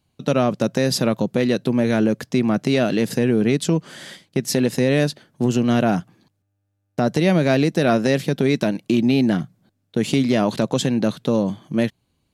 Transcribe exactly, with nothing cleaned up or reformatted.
Τώρα από τα τέσσερα κοπέλια του μεγαλοεκτήματία Ελευθερίου Ρίτσου και της Ελευθερίας Βουζουναρά. Τα τρία μεγαλύτερα αδέρφια του ήταν η Νίνα το χίλια οκτακόσια ενενήντα οκτώ μέχρι